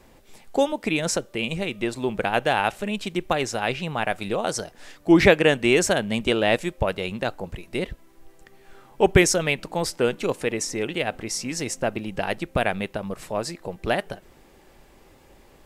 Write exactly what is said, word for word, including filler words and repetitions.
Como criança tenra e deslumbrada à frente de paisagem maravilhosa, cuja grandeza nem de leve pode ainda compreender? O pensamento constante ofereceu-lhe a precisa estabilidade para a metamorfose completa.